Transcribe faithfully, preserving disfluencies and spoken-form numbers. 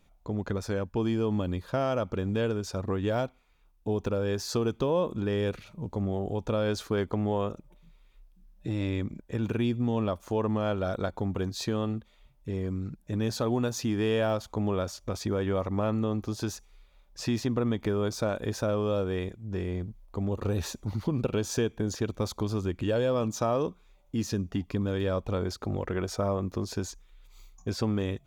como que las había podido manejar, aprender, desarrollar otra vez, sobre todo leer, o como otra vez fue como eh, el ritmo, la forma, la, la comprensión, eh, en eso algunas ideas, como las, las iba yo armando. Entonces sí, siempre me quedó esa, esa duda de, de como res, un reset en ciertas cosas, de que ya había avanzado y sentí que me había otra vez como regresado. Entonces eso me,